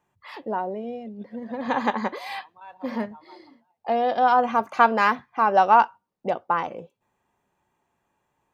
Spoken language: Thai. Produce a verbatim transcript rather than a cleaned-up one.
ล้อเล่น เออ ๆ เอาทำ ทำนะ ทำแล้วก็เดี๋ยวไป